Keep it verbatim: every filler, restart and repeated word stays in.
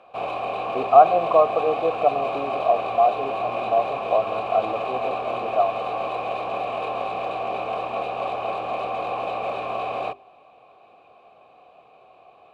The unincorporated communities of Martle and Morgan Corners are located in the town.